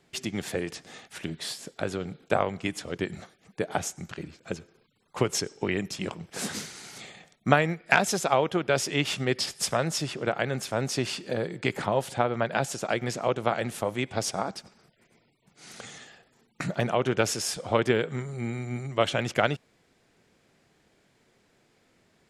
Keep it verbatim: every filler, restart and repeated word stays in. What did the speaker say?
richtigen Feld pflügst. Also darum geht es heute in der ersten Predigt. Also kurze Orientierung. Mein erstes Auto, das ich mit zwanzig oder einundzwanzig äh, gekauft habe, mein erstes eigenes Auto war ein V W Passat. Ein Auto, das es heute mh, wahrscheinlich gar nicht